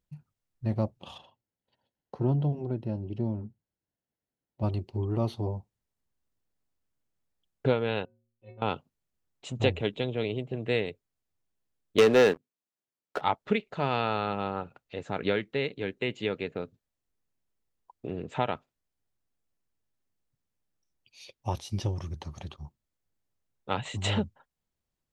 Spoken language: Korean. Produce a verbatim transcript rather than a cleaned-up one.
내가 그런 동물에 대한 이름을 많이 몰라서. 그러면 내가 진짜 어, 결정적인 힌트인데 얘는 아프리카에 살아. 열대, 열대 지역에서 음, 살아. 아, 진짜 모르겠다, 그래도. 아, 진짜? 이건,